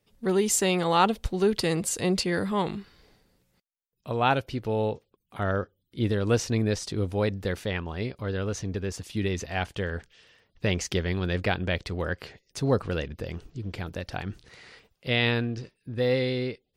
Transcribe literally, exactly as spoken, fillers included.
releasing a lot of pollutants into your home. A lot of people are either listening this to avoid their family, or they're listening to this a few days after Thanksgiving when they've gotten back to work. It's a work-related thing. You can count that time. And they